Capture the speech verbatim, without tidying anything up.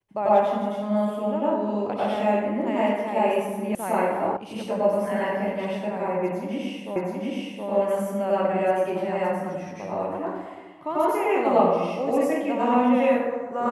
Barış'ın sonra bu Aşağı Erbil'in hayat hikayesi bir sayfa. İşte babasını erken yaşta kaybetmiş, kaybetmiş. Sonrasında biraz gece hayatına düşmüş falan. Kanser yakalamış. Oysa ki daha önce